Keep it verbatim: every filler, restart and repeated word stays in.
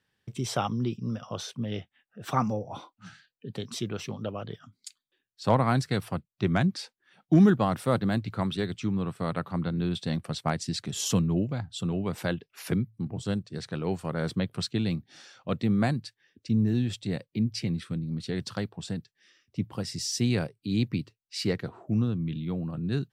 rigtig sammenligne med os med fremover den situation, der var der. Så var der regnskab fra Demant. Umiddelbart før Demant, de kom cirka tyve minutter før, der kom der en nødstæring fra schweiziske Sonova. Sonova faldt femten procent. Jeg skal love for, at der er smæk på skillingen. Og Demant, de nedjusterer indtjeningsforventningen med cirka tre procent. De præciserer E B I T cirka hundrede millioner ned.